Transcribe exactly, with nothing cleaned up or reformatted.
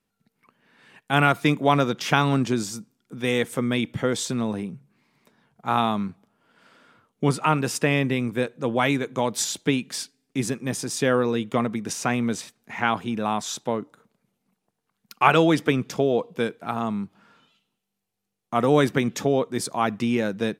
And I think one of the challenges there for me personally um, was understanding that the way that God speaks isn't necessarily going to be the same as how he last spoke. I'd always been taught that, um, I'd always been taught this idea that